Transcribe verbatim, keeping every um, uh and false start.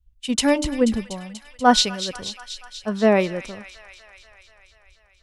She turned to Winterbourne, blushing a little, a very little.